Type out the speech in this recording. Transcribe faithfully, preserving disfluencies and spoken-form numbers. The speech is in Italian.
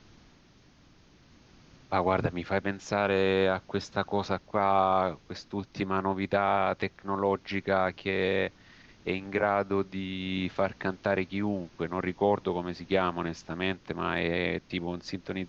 Ma guarda, mi fai pensare a questa cosa qua, quest'ultima novità tecnologica che è in grado di far cantare chiunque. Non ricordo come si chiama onestamente, ma è tipo un sintonizzatore